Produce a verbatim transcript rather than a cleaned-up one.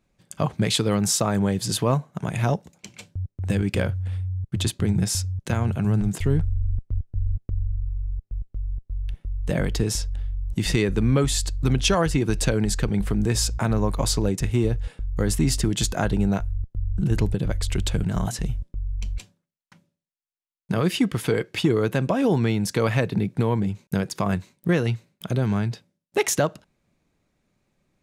Oh, make sure they're on sine waves as well. That might help. There we go. We just bring this down and run them through. There it is. You see the most, the majority of the tone is coming from this analog oscillator here, whereas these two are just adding in that little bit of extra tonality. Now, if you prefer it pure, then by all means go ahead and ignore me. No, it's fine. Really, I don't mind. Next up,